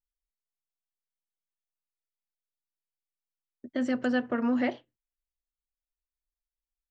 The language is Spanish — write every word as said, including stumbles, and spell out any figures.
¿Te hacía pasar por mujer?